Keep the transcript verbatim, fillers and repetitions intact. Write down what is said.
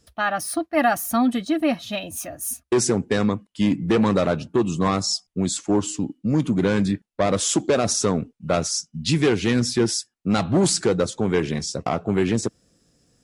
para a superação de divergências. Esse é um tema que demandará de todos nós um esforço muito grande para a superação das divergências na busca das convergências. A convergência